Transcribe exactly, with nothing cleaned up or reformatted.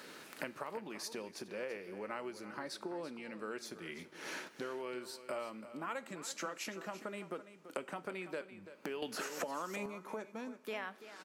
and probably still today. When I was in high school and university, there was um, not a construction company, but a company that builds farming equipment. Yeah.